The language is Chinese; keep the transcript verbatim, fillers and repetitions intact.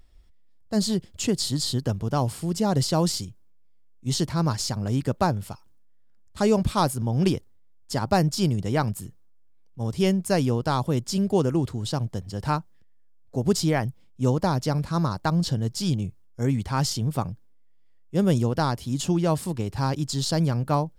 但是却迟迟等不到夫家的消息。于是他玛想了一个办法，他用帕子蒙脸，假扮妓女的样子，某天在犹大会经过的路途上等着他。果不其然，犹大将他玛当成了妓女，而与他行房。原本犹大提出要付给他一只山羊羔，